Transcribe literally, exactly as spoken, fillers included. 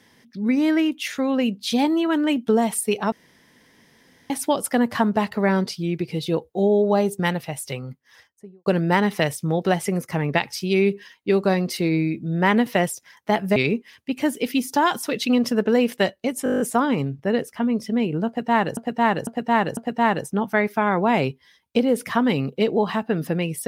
really, truly, genuinely bless the other, guess what's going to come back around to you, because you're always manifesting. So you're going to manifest more blessings coming back to you. You're going to manifest that value, because if you start switching into the belief that it's a sign that it's coming to me, look at that, it's look at that, it's look at that, it's look at that, it's not very far away. It is coming. It will happen for me soon.